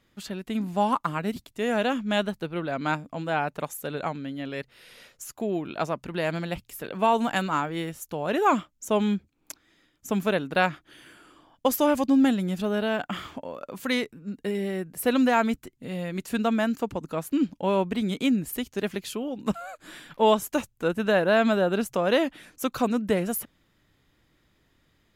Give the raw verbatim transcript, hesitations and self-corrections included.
forskjellige ting. Hva er det riktig å gjøre med dette problemet? Om det er trass eller amming eller skole, altså problemer med lekser, hva det enn er vi står i da, som, som foreldre. Og så har jeg fått noen meldinger fra dere, fordi eh, selv om det er mitt, eh, mitt fundament for podcasten, å bringe innsikt og refleksjon og støtte til dere med det dere står i, så kan jo det i seg